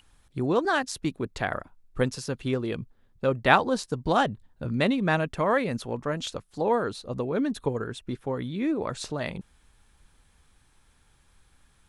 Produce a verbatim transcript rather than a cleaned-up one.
You will not speak with Tara, Princess of Helium, though doubtless the blood of many Manatorians will drench the floors of the women's quarters before you are slain.